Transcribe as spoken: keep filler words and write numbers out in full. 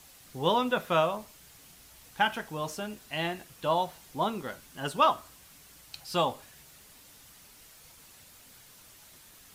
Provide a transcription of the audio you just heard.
Willem Dafoe, Patrick Wilson, and Dolph Lundgren as well. So